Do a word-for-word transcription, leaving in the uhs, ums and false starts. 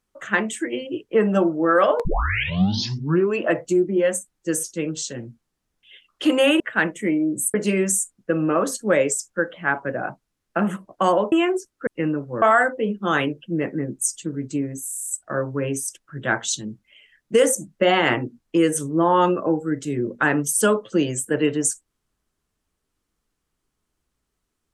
country in the world is really a dubious distinction. Canadian countries produce the most waste per capita of all Canadians in the world, far behind commitments to reduce our waste production. This ban is long overdue. I'm so pleased that it is